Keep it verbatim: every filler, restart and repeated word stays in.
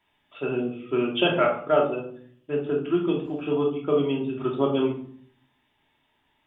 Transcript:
w Czechach, w Pradze, więc ten trójkąt półprzewodnikowy między Wrocławiem